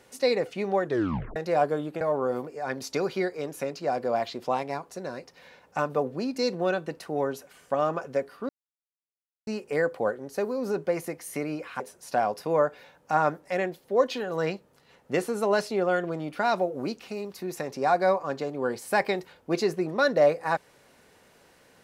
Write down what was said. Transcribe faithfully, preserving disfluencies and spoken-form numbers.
Stayed a few more days in Santiago. You can go room. I'm still here in Santiago, actually flying out tonight. Um, but we did one of the tours from the cruise the airport, and so it was a basic city heights style tour. Um, and unfortunately, this is a lesson you learn when you travel. We came to Santiago on January second, which is the Monday after